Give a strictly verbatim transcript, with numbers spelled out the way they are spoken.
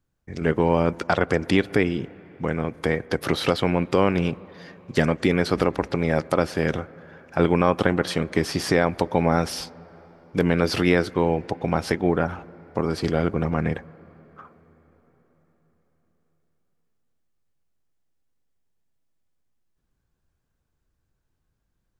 Luego a- arrepentirte y bueno, te, te frustras un montón y ya no tienes otra oportunidad para hacer alguna otra inversión que sí sea un poco más de menos riesgo, un poco más segura, por decirlo de alguna manera.